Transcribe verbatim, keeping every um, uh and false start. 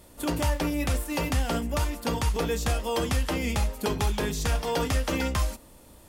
تو کویر سینم وای تو گل شقایقی، تو گل شقایقی.